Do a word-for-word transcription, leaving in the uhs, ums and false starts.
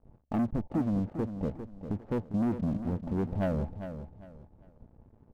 On perceiving the sister, his first movement was to retire.